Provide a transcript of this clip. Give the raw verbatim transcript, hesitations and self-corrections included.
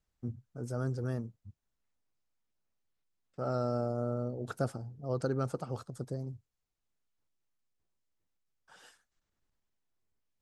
زمان زمان. ف واختفى، هو تقريبا فتح واختفى تاني.